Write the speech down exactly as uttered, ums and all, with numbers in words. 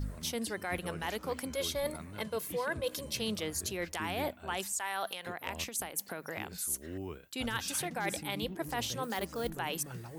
regarding a medical condition and before making changes to your diet, lifestyle, and or exercise programs. Do not disregard any professional medical advice